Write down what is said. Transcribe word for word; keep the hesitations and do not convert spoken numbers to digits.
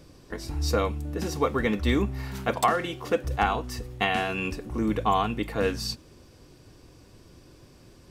So this is what we're going to do. I've already clipped out and glued on because